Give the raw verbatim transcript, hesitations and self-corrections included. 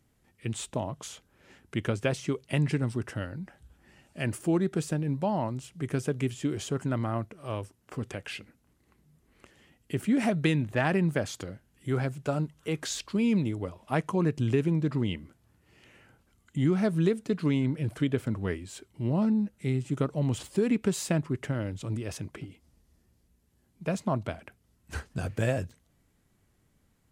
in stocks because that's your engine of return, and forty percent in bonds because that gives you a certain amount of protection. If you have been that investor, you have done extremely well. I call it living the dream. You have lived the dream in three different ways. One is you got almost thirty percent returns on the S and P. That's not bad. Not bad.